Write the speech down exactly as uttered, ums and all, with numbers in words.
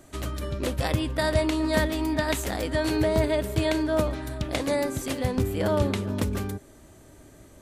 Mi carita de niña linda se ha ido envejeciendo en el silencio.